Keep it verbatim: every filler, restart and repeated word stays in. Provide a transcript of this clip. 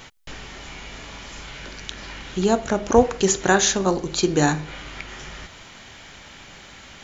я про пробки спрашивал у тебя